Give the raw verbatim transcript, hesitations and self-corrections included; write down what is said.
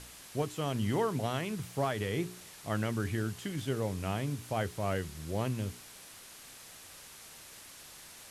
What's on your mind Friday? Our number here, two oh nine, five five one